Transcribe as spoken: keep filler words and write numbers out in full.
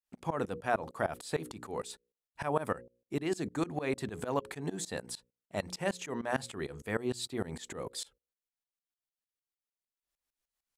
part of the paddlecraft safety course. However, it is a good way to develop canoe sense and test your mastery of various steering strokes.